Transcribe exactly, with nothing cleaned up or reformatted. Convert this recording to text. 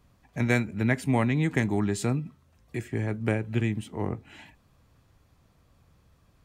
And then the next morning you can go listen if you had bad dreams or